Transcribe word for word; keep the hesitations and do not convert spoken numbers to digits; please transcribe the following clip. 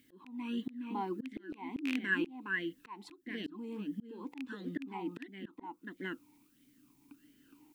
Hôm nay mời quý khán giả nghe bài nghe bài Cảm xúc vẹn nguyên của tinh thần ngày Tết độc lập độc lập.